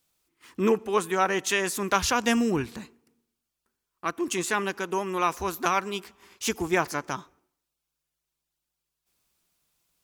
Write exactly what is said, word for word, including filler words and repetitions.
Nu poți deoarece sunt așa de multe. Atunci înseamnă că Domnul a fost darnic și cu viața ta.